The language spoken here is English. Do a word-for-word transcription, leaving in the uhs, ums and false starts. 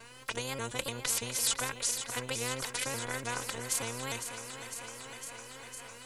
Me and other imps, scraps, and beyond, thrown around out in the same way.